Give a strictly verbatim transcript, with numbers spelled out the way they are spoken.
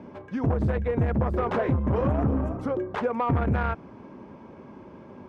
You were shaking it for some paper. Took your mama nine.